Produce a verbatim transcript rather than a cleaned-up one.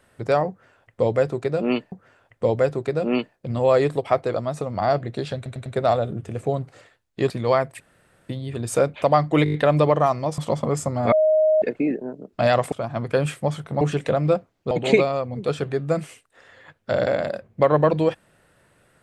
بتاعه، البوابات وكده، امم. بوابات وكده، امم. ان هو يطلب حتى يبقى مثلا معاه ابلكيشن كان كده على التليفون يطلب اللي هو قاعد فيه في الاستاد. طبعا كل الكلام ده بره عن مصر اصلا، لسه ما اكيد. ما يعرفوش. احنا ما بنتكلمش في مصر، ما الكلام ده، الموضوع اكيد. ده منتشر جدا. آه بره برضو